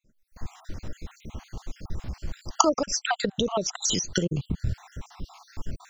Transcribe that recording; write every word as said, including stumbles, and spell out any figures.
Как отстать от дурацкой сестры?